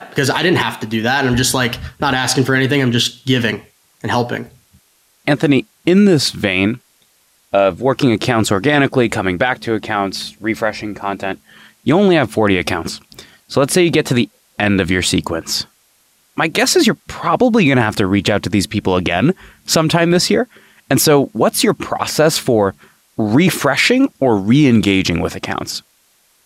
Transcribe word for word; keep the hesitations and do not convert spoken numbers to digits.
because I didn't have to do that. And I'm just like not asking for anything. I'm just giving and helping. Anthony, in this vein of working accounts organically, coming back to accounts, refreshing content, you only have forty accounts. So let's say you get to the end of your sequence. My guess is you're probably going to have to reach out to these people again sometime this year. And so what's your process for refreshing or re-engaging with accounts?